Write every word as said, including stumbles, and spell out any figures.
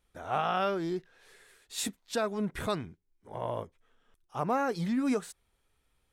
아, 이 십자군 편. 어, 아마 인류 역사